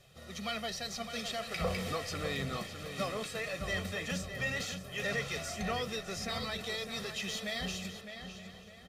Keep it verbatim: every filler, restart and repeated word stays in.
Would you mind if I said something, Chef, or no? Not to me, not to me. No, don't say a damn thing. Just finish your if, tickets. You know the, the salmon I gave you that you smashed?